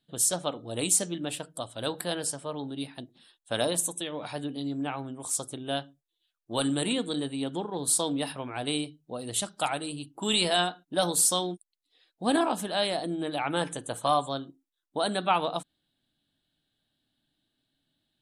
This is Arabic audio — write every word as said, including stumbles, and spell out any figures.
والسفر وليس بالمشقة، فلو كان سفره مريحا فلا يستطيع أحد أن يمنعه من رخصة الله. والمريض الذي يضره الصوم يحرم عليه، وإذا شق عليه كره له الصوم. ونرى في الآية أن الأعمال تتفاضل، وأن بعض